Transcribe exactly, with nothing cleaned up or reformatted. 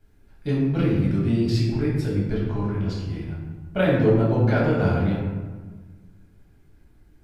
e un brivido di insicurezza mi percorre la schiena. Prendo una boccata d'aria.